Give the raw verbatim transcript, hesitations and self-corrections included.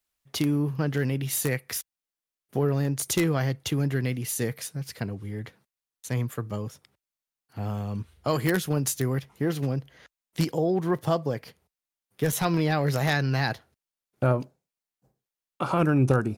two hundred eighty-six. Borderlands two, I had two hundred eighty-six. That's kind of weird. Same for both. Um, oh, here's one, Stuart. Here's one. The Old Republic. Guess how many hours I had in that? Um, one hundred thirty.